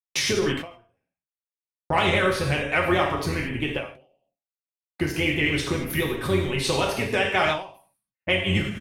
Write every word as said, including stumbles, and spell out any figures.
should have recovered. Brian Harrison had every opportunity to get that ball because Gabe Davis couldn't field it cleanly. So let's get that guy off. And you